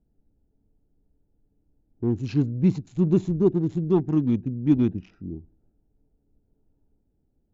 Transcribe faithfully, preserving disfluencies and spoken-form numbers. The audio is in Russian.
Он сейчас бесится, туда-сюда, туда-сюда прыгает и бегает еще.